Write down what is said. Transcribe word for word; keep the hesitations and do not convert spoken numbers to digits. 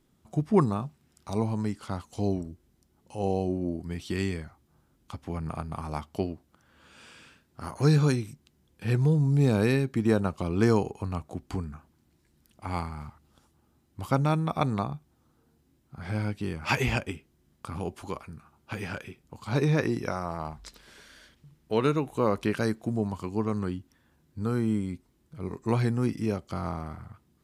Kupuna, aloha mai ka kou o me kia ka puana ana ala kou. A oi hoi, he mō mea e piri ana ka leo o na kupuna. A makanana ana, he hake hai hai, ka hopuka ana, hai hai. O ka hai hai, a orero ka ke kai kumo makagora noi, noi, lohe noi ia ka